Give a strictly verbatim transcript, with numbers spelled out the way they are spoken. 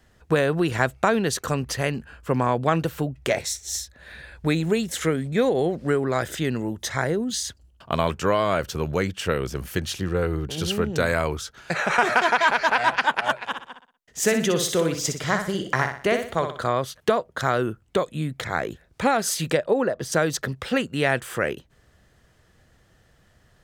where we have bonus content from our wonderful guests. We read through your real-life funeral tales. And I'll drive to the Waitrose in Finchley Road just mm. for a day out. Send your stories to Kathy at death podcast dot co dot uk. Plus, you get all episodes completely ad-free.